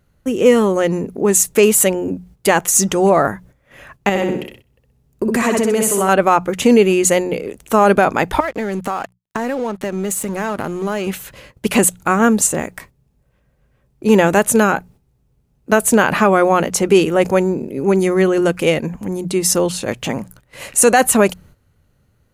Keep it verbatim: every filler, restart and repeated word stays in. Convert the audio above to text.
ill and was facing death's door and had to miss a lot of opportunities, and thought about my partner and thought, I don't want them missing out on life because I'm sick. You know, that's not that's not how I want it to be. Like when when you really look in, when you do soul searching. So that's how I